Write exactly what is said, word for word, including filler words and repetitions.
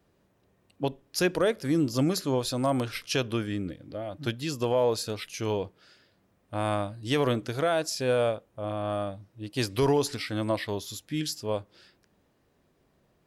От цей проєкт, він замислювався нами ще до війни. Да? Тоді здавалося, що а, євроінтеграція, а, якесь дорослішання нашого суспільства